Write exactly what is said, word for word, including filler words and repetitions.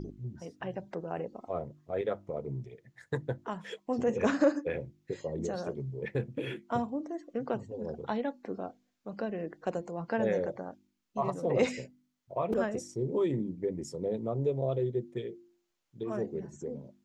アイ、アイラップがあれば。はい。アイラップあるんで。あ、本当ですか？ええ、結構愛用してるんで。あ、本当ですか？よかったです。アイラップがわかる方とわからない方いるので。あ、そうなんですか。あれだってすごい便利ですよね。はい、何でもあれ入れて、冷蔵庫入れて